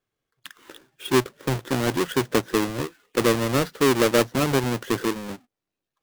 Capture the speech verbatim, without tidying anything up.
Wśród funkcjonariuszy stacyjnych podobno nastrój dla władz nader nieprzychylny.